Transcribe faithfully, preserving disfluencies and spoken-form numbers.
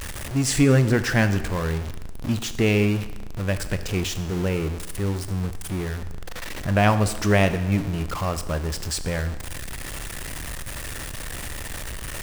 These feelings are transitory. Each day of expectation delayed fills them with fear, and I almost dread a mutiny caused by this despair.